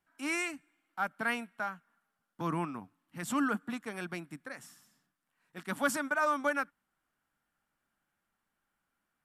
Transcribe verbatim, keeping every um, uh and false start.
y a treinta por uno. Jesús lo explica en el veintitrés. El que fue sembrado en buena